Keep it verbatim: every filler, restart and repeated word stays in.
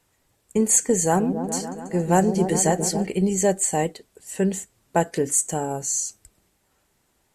Insgesamt gewann die Besatzung in dieser Zeit fünf Battle Stars.